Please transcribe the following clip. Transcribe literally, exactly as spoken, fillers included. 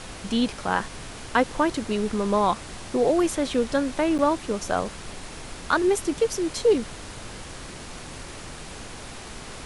Indeed, Claire, I quite agree with Mamma, who always says you have done very well for yourself. And Mister Gibson too.